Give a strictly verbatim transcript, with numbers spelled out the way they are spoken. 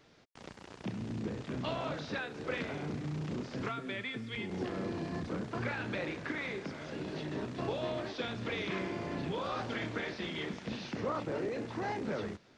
Ocean Spray, Strawberry Sweets, Cranberry Crisp, Ocean Spray, most refreshing is Strawberry and Cranberry.